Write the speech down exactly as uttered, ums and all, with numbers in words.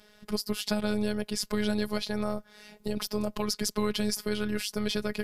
po prostu szczere, nie wiem, jakieś spojrzenie właśnie na, nie wiem, czy to na polskie społeczeństwo, jeżeli już chcemy się tak